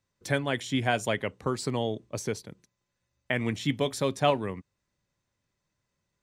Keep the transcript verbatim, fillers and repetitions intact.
pretend like she has like a personal assistant. And when she books hotel rooms,